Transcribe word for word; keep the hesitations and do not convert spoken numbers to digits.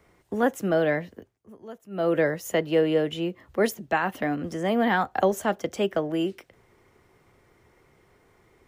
Let's motor. Let's motor, said Yo-Yoji. Where's the bathroom? Does anyone else have to take a leak?